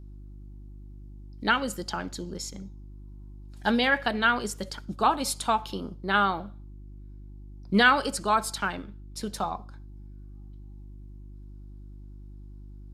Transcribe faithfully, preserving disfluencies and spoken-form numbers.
Now is the time to listen. America, now is the time. God is talking now. Now it's God's time to talk.